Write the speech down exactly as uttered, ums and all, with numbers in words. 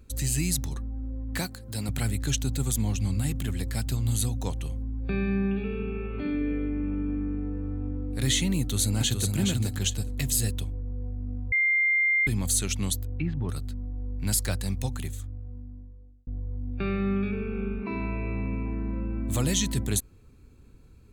сти за избор как да направи къщата възможно най-привлекателна за окото. Решението за нашата за примерна нашата къща е взето. Има всъщност изборът на скатен покрив. Валежите през